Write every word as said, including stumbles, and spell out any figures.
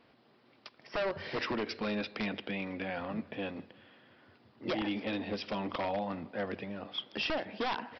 So, which would explain his pants being down and yes. meeting and his phone call and everything else. Sure, yeah.